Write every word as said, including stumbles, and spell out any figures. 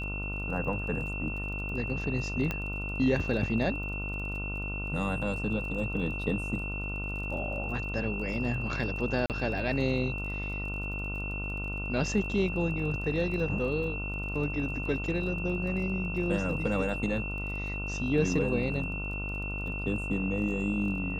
La Conference League. La Conference League. ¿Y ya fue la final? No, ahora va a ser la final con el Chelsea. Oh, va a estar buena. Ojalá, puta, ojalá gane. No sé, es que como que me gustaría que los dos, como que cualquiera de los dos gane. Yo bueno, fue una buena final. Sí, va a ser buena. El Chelsea en medio ahí